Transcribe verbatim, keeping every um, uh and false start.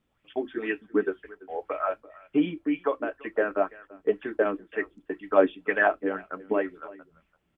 unfortunately isn't with us anymore. But uh, he, he got that together in two thousand six and said, you guys should get out there and, and play with them.